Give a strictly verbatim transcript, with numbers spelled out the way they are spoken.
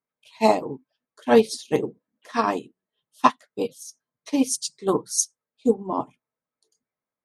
rhew, croesryw, cae, ffacbys, clust dlws, hiwmor.